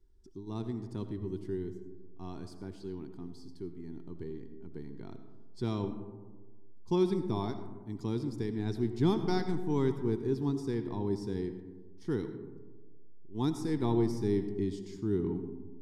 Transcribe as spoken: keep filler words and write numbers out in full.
loving to tell people the truth, uh, especially when it comes to, to being obey, obeying God. So, closing thought and closing statement, as we've jumped back and forth with is once saved, always saved, true. Once saved, always saved is true.